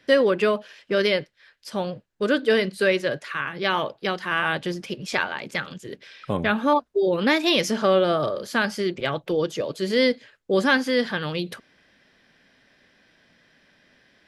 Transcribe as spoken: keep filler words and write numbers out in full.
所以我就有点从我就有点追着他要要他就是停下来这样子、嗯、然后我那天也是喝了算是比较多酒，只是我算是很容易